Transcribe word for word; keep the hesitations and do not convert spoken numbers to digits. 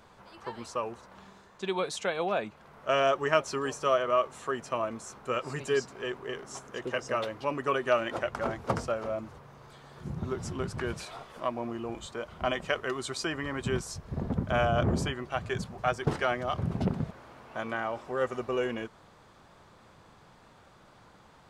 Problem solved. Did it work straight away? Uh, we had to restart it about three times, but we did. It, it, it kept going. When we got it going, it kept going. So um, it looks it looks good. Um, when we launched it, and it kept it was receiving images, uh, receiving packets as it was going up, and now wherever the balloon is.